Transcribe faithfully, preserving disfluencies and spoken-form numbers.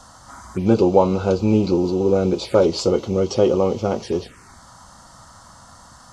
The middle one has needles all around its face so it can rotate along its axis.